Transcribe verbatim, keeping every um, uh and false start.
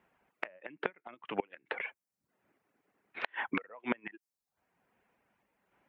انتر، انا كنت بقول انتر بالرغم ان